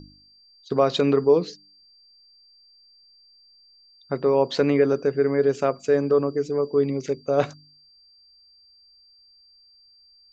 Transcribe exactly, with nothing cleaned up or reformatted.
सुभाष चंद्र बोस। हटो, ऑप्शन ही गलत है फिर मेरे हिसाब से, इन दोनों के सिवा कोई नहीं हो सकता।